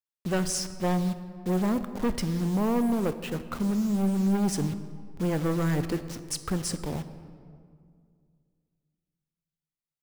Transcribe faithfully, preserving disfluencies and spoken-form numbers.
Thus, then, without quitting the moral knowledge of common human reason, we have arrived at its principle.